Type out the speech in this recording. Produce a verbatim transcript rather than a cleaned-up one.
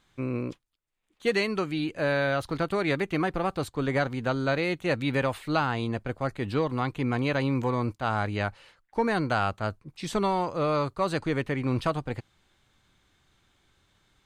mh, chiedendovi, eh, ascoltatori, avete mai provato a scollegarvi dalla rete, a vivere offline per qualche giorno anche in maniera involontaria? Com'è andata? Ci sono uh, cose a cui avete rinunciato perché